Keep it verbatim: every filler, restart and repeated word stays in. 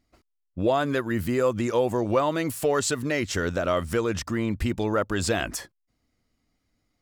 One that revealed the overwhelming force of nature that our Village Green people represent.